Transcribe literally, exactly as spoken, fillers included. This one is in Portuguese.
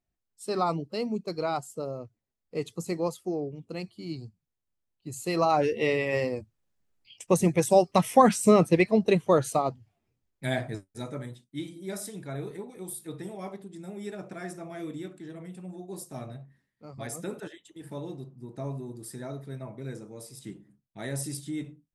sei lá, não tem muita graça. É tipo, você gosta, falou, um trem que, que, sei lá, é. Tipo assim, o pessoal tá forçando, você vê que é um trem forçado. É, exatamente. E, e assim, cara, eu, eu, eu, eu tenho o hábito de não ir atrás da maioria, porque geralmente eu não vou gostar, né? Mas Aham. tanta gente me falou do, do tal do, do seriado que eu falei, não, beleza, vou assistir. Aí assisti